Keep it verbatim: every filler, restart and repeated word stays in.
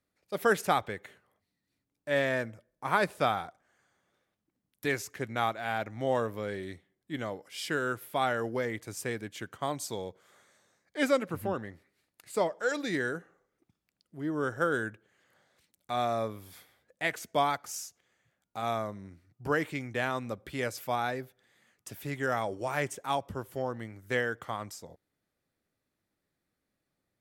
the first topic, and I thought this could not add more of a, you know, surefire way to say that your console is underperforming. Mm-hmm. So earlier, we were heard of Xbox um, breaking down the P S five to figure out why it's outperforming their console.